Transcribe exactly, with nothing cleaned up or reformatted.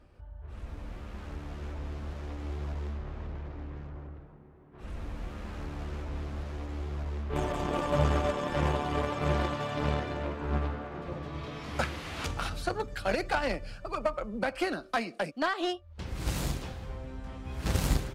सब खड़े कहाँ हैं? बैठिए ना। आई आई नहीं।